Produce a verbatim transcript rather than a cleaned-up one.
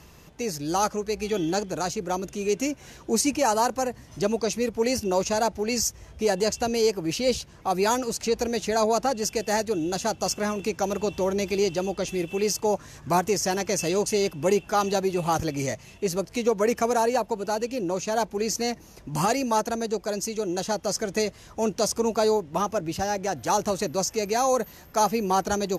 तीस लाख रुपए की जो नकद राशि बरामद की गई थी, उसी के आधार पर जम्मू कश्मीर पुलिस, नौशहरा पुलिस की अध्यक्षता में एक विशेष अभियान उस क्षेत्र में छेड़ा हुआ था, जिसके तहत जो नशा तस्कर हैं उनकी कमर को तोड़ने के लिए जम्मू कश्मीर पुलिस को भारतीय सेना के सहयोग से एक बड़ी कामयाबी जो हाथ लगी है। इस वक्त की जो बड़ी खबर आ रही है, आपको बता दें कि नौशहरा पुलिस ने भारी मात्रा में जो करेंसी, जो नशा तस्कर थे, उन तस्करों का जो वहाँ पर बिछाया गया जाल था उसे ध्वस्त किया गया और काफ़ी मात्रा में जो